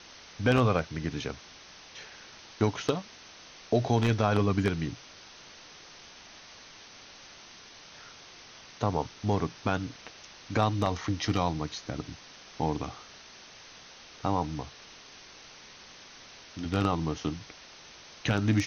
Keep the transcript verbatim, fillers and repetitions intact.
ben olarak mı gireceğim? Yoksa o konuya dahil olabilir miyim? Tamam moruk, ben Gandalf'ın çırı almak isterdim orada. Tamam mı? Neden almasın? Kendim